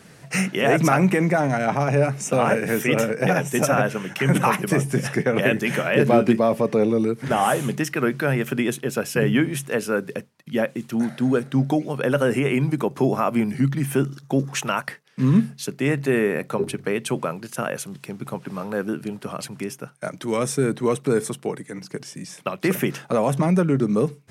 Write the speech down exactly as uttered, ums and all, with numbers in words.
Ja, det er ikke mange genganger, jeg har her. Så, nej, fedt. Så, ja, ja, det tager jeg som et kæmpe nej, det, det skal jeg ja, det gør jeg. Det er, bare, det er bare for at drille lidt. Nej, men det skal du ikke gøre her, fordi altså, seriøst, altså, at jeg, du, du, er, du er god, allerede her, inden vi går på, har vi en hyggelig, fed, god snak. Mm. Så det at komme tilbage to gange, det tager jeg som et kæmpe kompliment, når jeg ved, hvem du har som gæster. Ja, du er også, du er også blevet efterspurgt igen, skal det siges. Nå, det er fedt. Og der er også mange, der lyttede med.